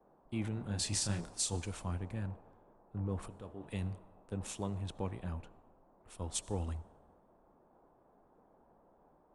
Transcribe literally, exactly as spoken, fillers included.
Even as he sank, the soldier fired again, and Milford doubled in, then flung his body out, and fell sprawling.